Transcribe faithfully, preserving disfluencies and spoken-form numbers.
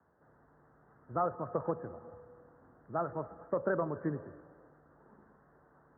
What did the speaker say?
Znali smo što hoćemo. Znali smo što trebamo činiti.